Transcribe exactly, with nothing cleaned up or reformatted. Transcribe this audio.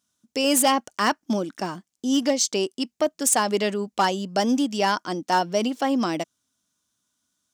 PayZapp app ಮೂಲ್ಕ ಈಗಷ್ಟೇ ಇಪ್ಪತ್ತು ಸಾವಿರ ರೂಪಾಯಿ ಬಂದಿದ್ಯಾ ಅಂತ ವೆರಿಫೈ಼ ಮಾಡಕ್ಕಾಗತ್ತಾ?